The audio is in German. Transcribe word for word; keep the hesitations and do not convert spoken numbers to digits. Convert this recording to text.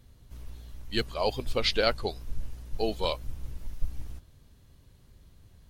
Wir brauchen Verstärkung. Over.